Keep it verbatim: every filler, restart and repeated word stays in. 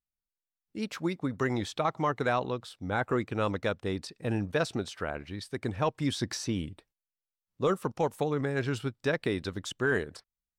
Each week, we bring you stock market outlooks, macroeconomic updates, and investment strategies that can help you succeed. Learn from portfolio managers with decades of experience